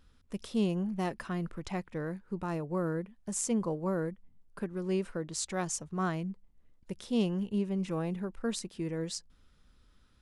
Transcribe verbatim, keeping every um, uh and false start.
The king, that kind protector, who by a word, a single word, could relieve her distress of mind, the king even joined her persecutors.